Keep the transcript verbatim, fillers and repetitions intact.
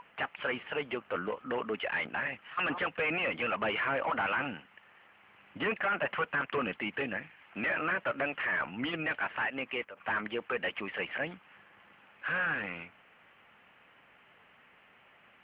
จับใส่ใส่ยกตัวโลโลโดยจะไอ้ได้มันจังเป็นเนี่ยยังละใบหายอ้อดาลันยังการแต่ช่วยตามตัวหนึ่งตีตัวไหนเนี่ยน่าตัดดังถามมีเนี่ยกระสายเนี่ยเกตัดตามเยอะไปได้ช่วยใส่ใส่ให้